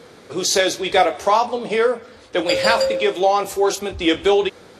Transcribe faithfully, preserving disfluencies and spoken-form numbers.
who says we've got a problem here, then we have to give law enforcement the ability